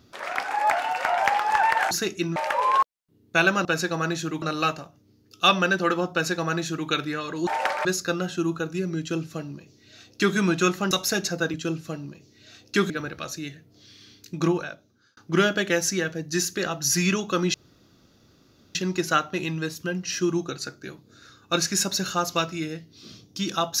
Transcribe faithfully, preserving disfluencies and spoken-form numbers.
से इन पहले मैं पैसे कमाने शुरू नल्ला था, अब मैंने थोड़े बहुत पैसे कमाने शुरू कर दिया और इन्वेस्ट करना शुरू कर दिया म्यूचुअल फंड में, क्योंकि म्यूचुअल फंड सबसे अच्छा था म्यूचुअल फंड में। क्योंकि मेरे पास ये है ग्रो ऐप। ग्रो ऐप एक ऐसी ऐप है जिस पे आप जीरो कमीशन के साथ में इन्वेस्टमेंट शुरू कर सकते हो। और इसकी सबसे खास बात ये है कि आप